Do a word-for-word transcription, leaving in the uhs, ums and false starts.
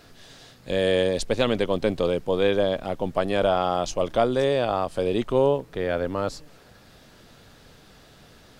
Eh, especialmente contento de poder eh, acompañar a su alcalde, a Federico, que además